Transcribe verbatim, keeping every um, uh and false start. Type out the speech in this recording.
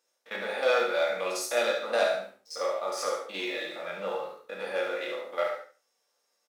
det behöver nollstället på den, så alltså y är lika med noll, det behöver vi vara